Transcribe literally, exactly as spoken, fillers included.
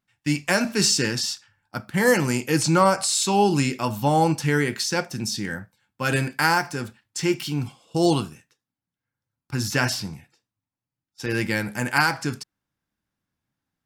The emphasis, apparently, is not solely a voluntary acceptance here, but an act of taking hold of it, possessing it. Say it again, an act of